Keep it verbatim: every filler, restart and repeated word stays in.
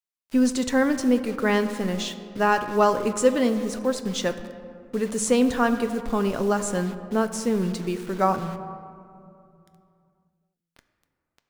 He was determined to make a grand finish that, while exhibiting his horsemanship, would at the same time give the pony a lesson not soon to be forgotten.